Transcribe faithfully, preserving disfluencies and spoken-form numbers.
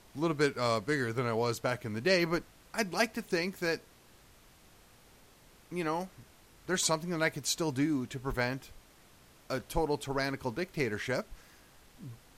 a little bit uh, bigger than I was back in the day, but I'd like to think that, you know, there's something that I could still do to prevent a total tyrannical dictatorship.